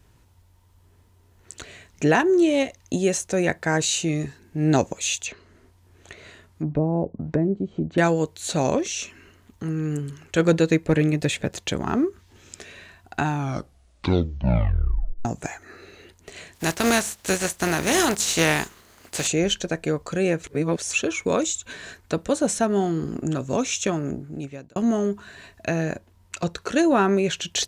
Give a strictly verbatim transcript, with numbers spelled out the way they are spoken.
Dla mnie jest to jakaś nowość, bo będzie się działo coś, czego do tej pory nie doświadczyłam. Nowe. Natomiast zastanawiając się, co się jeszcze takiego kryje w przyszłość, to poza samą nowością, niewiadomą, e, odkryłam jeszcze